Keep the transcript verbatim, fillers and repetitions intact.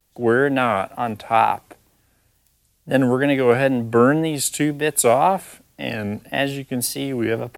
we're not on top. Then we're going to go ahead and burn these two bits off, and as you can see, we have a